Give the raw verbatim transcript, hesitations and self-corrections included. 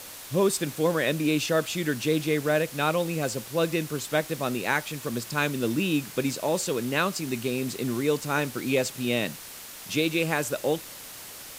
Host and former N B A sharpshooter J J Redick not only has a plugged-in perspective on the action from his time in the league, but he's also announcing the games in real time for E S P N. J J has the ult-